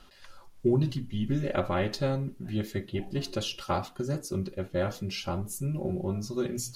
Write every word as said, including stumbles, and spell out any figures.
Ohne die Bibel erweitern wir vergeblich das Strafgesetz und erwerfen Schanzen um unsere Institutionen.